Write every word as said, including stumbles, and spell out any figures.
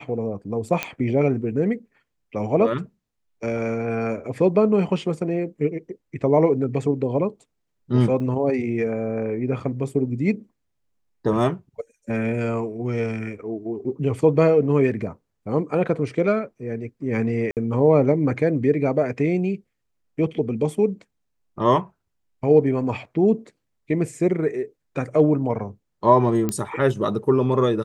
ولا غلط. لو صح بيشغل البرنامج، لو غلط تمام. آه، افترض بقى انه يخش مثلا ايه، يطلع له ان الباسورد ده غلط، امم. وافترض ان هو ي- آه، يدخل باسورد جديد. تمام. آه، و- و- ويفترض بقى ان هو يرجع. تمام. انا كانت مشكله يعني يعني ان هو لما كان بيرجع بقى تاني يطلب الباسورد، اه. هو بيبقى محطوط كلمه سر بتاعت اول مره. اه، ما بيمسحهاش بعد كل مره